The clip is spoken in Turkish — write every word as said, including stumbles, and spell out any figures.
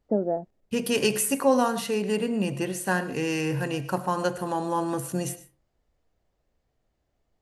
tabii. Peki eksik olan şeylerin nedir? Sen e, hani kafanda tamamlanmasını